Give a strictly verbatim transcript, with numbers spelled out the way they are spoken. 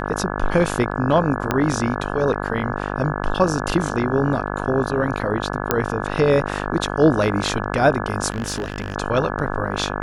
It's a perfect, non-greasy toilet cream and positively will not cause or encourage the growth of hair, which all ladies should guard against when selecting a toilet preparation.